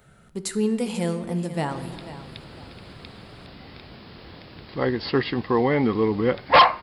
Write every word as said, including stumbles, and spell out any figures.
Between the hill and the valley. Looks like it's searching for wind a little bit.